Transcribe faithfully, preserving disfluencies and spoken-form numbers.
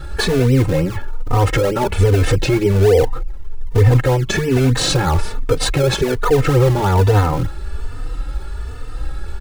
In the evening, after a not very fatiguing walk, we had gone two leagues south, but scarcely a quarter of a mile down.